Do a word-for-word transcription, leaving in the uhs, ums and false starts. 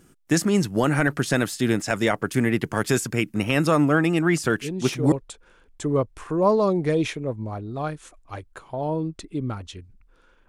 This means one hundred percent of students have the opportunity to participate in hands-on learning and research. In with short, to a prolongation of my life I can't imagine.